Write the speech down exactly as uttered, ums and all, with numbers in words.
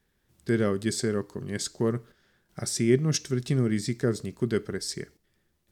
teda o desať rokov neskôr, asi jednu štvrtinu rizika vzniku depresie.